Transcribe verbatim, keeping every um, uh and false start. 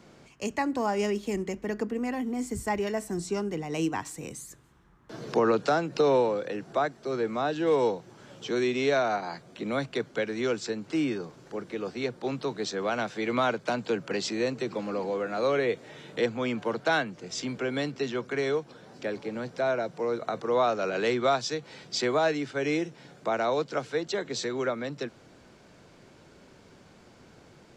están todavía vigentes, pero que primero es necesario la sanción de la ley bases. Por lo tanto, el Pacto de Mayo, yo diría que no es que perdió el sentido, porque los diez puntos que se van a firmar tanto el presidente como los gobernadores es muy importante. Simplemente yo creo que al que no está apro- aprobada la ley base, se va a diferir para otra fecha que seguramente...